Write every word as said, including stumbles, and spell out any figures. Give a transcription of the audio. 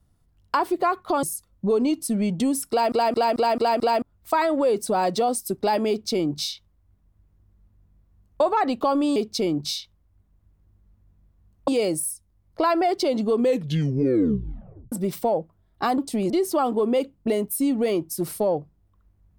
African countries go need to reduce climate climate climate climate climate climate find way to adjust to climate change. Over the coming change years, climate change go make the world before and trees. This one go make plenty rain to fall.